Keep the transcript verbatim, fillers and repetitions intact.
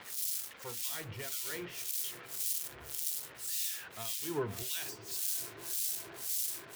for my generation. Uh, we were blessed